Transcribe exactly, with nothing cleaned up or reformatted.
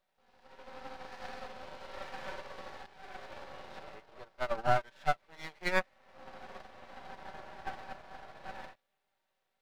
Got a wider shot for you here.